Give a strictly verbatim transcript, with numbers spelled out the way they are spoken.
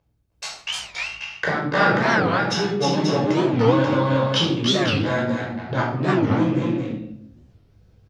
Kampala man tye boma madwong loyo loyo ki i Uganda dok bor bor bene.